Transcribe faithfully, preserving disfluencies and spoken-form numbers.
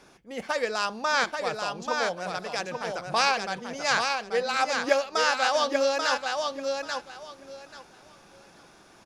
นี่ให้เวลามากกว่าสองชั่วโมงนะครับในการเดินทางจากบ้านมาที่นี่เวลามันเยอะมากแล้วเงินเอาแล้วเงินเอา